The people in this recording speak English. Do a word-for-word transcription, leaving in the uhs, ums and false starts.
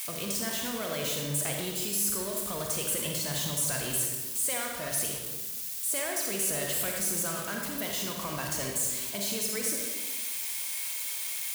of International Relations at U Q's School of Politics and International Studies, Sarah Percy. Sarah's research focuses on unconventional combatants, and she has recently